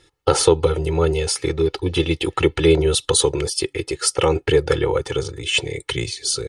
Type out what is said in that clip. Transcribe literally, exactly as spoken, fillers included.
Особое внимание следует уделить укреплению способности этих стран преодолевать различные кризисы.